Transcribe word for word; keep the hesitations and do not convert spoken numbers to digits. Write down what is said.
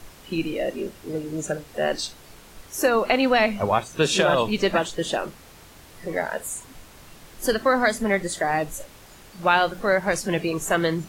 Pedia, you lazy son of a bitch. So, anyway... I watched the show. You, watched, you did watch the show. Congrats. So the Four Horsemen are described. While the Four Horsemen are being summoned